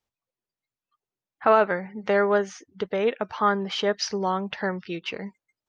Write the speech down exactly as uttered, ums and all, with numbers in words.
However, there was debate upon the ship's long-term future.